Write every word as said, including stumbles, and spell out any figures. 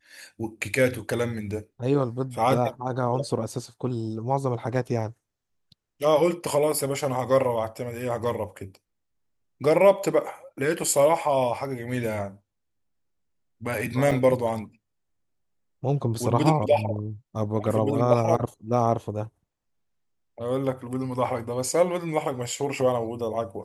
والكيكات والكلام من ده. ايوه، البيض فقعدنا. ده حاجه عنصر اساسي في كل معظم الحاجات يعني. اه قلت خلاص يا باشا انا هجرب اعتمد ايه، هجرب كده. جربت بقى لقيته الصراحة حاجة جميلة يعني، بقى ادمان برضو عندي. ممكن والبيض بصراحه المدحرج، ابقى عارف البيض اجربه. لا لا المدحرج؟ عارف، لا عارفه ده. اقول لك البيض المدحرج ده، بس هل البيض المدحرج مشهور شوية على موجود على العجوة.